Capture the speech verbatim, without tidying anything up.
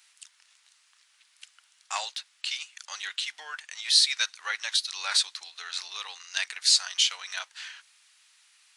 Alt key on your keyboard, and you see that right next to the lasso tool there's a little negative sign showing up.